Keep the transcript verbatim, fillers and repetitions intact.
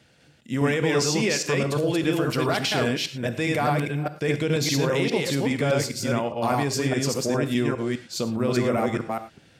You were able to see it from a totally different direction, and thank God, thank goodness you were able to, because, you know, obviously it's afforded you some really good